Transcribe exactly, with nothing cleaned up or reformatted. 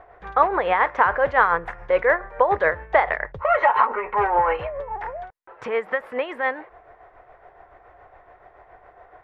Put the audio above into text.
Only at Taco John's. Bigger, bolder, better. Who's a hungry boy? 'Tis the sneezin'.